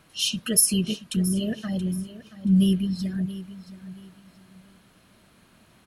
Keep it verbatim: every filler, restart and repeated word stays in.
She proceeded to Mare Island Navy Yard.